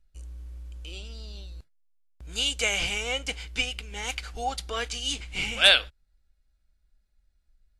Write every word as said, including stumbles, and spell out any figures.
Need a hand, Big Mac, old buddy? Well,